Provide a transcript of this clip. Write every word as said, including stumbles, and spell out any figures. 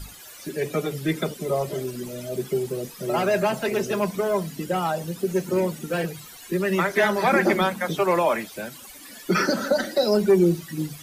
È stato decatturato, ha ricevuto la scala. Vabbè, basta che siamo pronti, dai, mettete pronti, dai. Prima iniziamo. Manca, guarda che manca solo Loris, eh.